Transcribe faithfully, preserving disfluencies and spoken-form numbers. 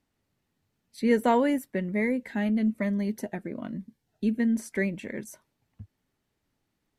She has always been very kind and friendly to everyone, even strangers.